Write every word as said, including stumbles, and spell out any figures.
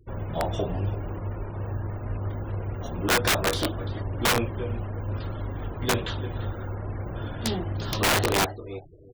อ๋อผมผมเลิกกลับมาคิดเรื่องเรื่องเรื่องทำร้ายตัวเอง